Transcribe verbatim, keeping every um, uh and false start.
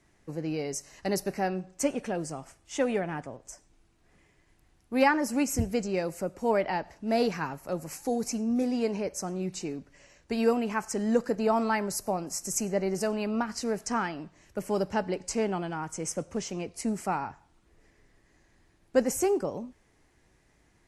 over the years and has become, take your clothes off, show you're an adult. Rihanna's recent video for Pour It Up may have over forty million hits on YouTube, but you only have to look at the online response to see that it is only a matter of time before the public turn on an artist for pushing it too far. But the single